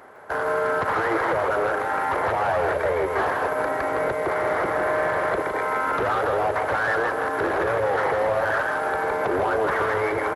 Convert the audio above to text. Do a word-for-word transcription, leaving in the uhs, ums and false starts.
three seven five eight. Ground launch time zero four one three.